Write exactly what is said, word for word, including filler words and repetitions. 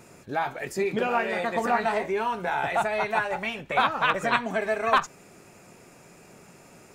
La, sí, mira la, de, la esa es la hedionda, esa es la demente, ah, okay. Esa es la mujer de Roche.